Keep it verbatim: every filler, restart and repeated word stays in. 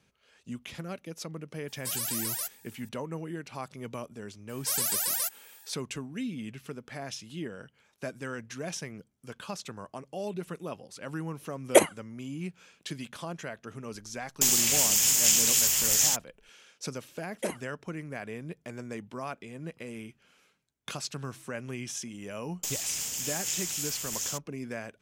You cannot get someone to pay attention to you. If you don't know what you're talking about, there's no sympathy. So to read for the past year that they're addressing the customer on all different levels, everyone from the, the me to the contractor who knows exactly what he wants and they don't necessarily have it. So the fact that they're putting that in and then they brought in a customer-friendly C E O, yes, that takes this from a company that